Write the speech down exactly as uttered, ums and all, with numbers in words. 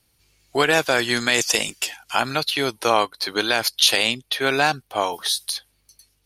Whatever you may think, I'm not your dog to be left chained to a lamp-post.